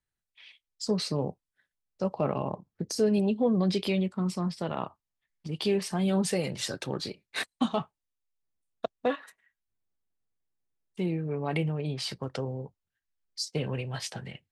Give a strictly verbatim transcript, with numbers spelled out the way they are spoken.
そうそう。だから、普通に日本の時給に換算したら、時給さん、よんせんえんでした、当時。っていう割のいい仕事をしておりましたね。